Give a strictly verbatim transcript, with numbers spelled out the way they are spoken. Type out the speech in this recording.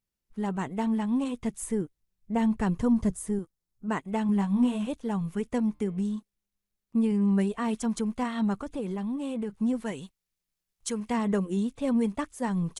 Là bạn đang lắng nghe thật sự, đang cảm thông thật sự, bạn đang lắng nghe hết lòng với tâm từ bi. Nhưng mấy ai trong chúng ta mà có thể lắng nghe được như vậy? Chúng ta đồng ý theo nguyên tắc rằng